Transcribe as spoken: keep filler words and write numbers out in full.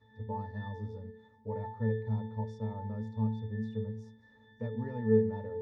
to buy houses and what our credit card costs are and those types of instruments that really, really matter.